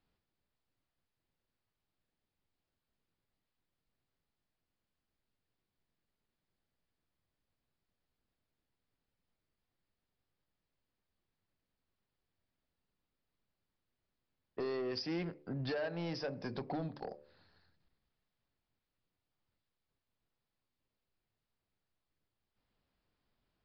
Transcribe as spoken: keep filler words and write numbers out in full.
Eh, sí, Giannis Antetokounmpo.